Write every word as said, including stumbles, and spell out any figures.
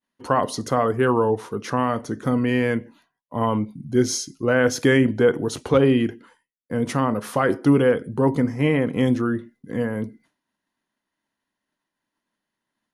props to Tyler Herro for trying to come in um, this last game that was played and trying to fight through that broken hand injury and